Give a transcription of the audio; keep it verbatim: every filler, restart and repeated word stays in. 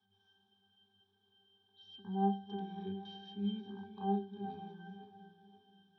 смотреть фильм один